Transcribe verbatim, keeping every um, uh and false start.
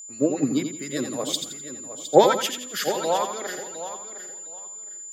ему не переносны. Очень уж много